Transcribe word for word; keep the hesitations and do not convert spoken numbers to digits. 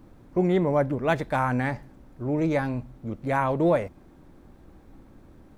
พรุ่งนี้เหมือนว่าหยุดราชการนะรู้หรือยังหยุดยาวด้วย